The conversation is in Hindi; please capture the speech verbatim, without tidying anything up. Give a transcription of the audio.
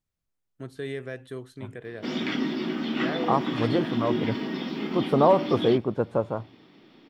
मुझसे ये वेज जोक्स नहीं करे जाते। क्या है वो? आप मुझे सुनाओ फिर, कुछ सुनाओ तो सही, कुछ अच्छा सा।